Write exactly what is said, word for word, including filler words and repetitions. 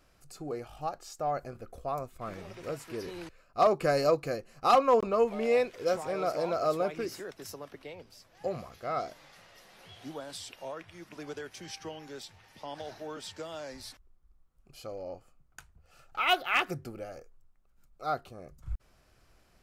to a hot start in the qualifying. Let's get it. Okay, okay. I don't know no men that's in the in the Olympics. Here at this Olympic Games. Oh my God. U S arguably with their two strongest pommel horse guys. Show off. I I could do that. I can't.